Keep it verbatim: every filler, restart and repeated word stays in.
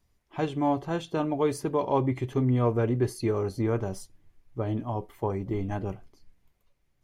حجم آتش در مقایسه با آبی که تو میآوری بسیار زیاد است و این آب فایده‌ای ندارد.